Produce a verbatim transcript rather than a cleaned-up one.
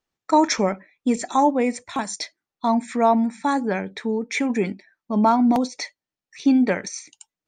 Culture is always passed on from father to children among most Hindus.